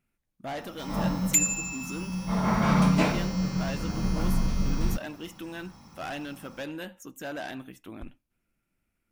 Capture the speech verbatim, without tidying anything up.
Weitere interne Zielgruppen sind Medien, Reisebüros, Bildungseinrichtungen, Vereine und Verbände, soziale Einrichtungen.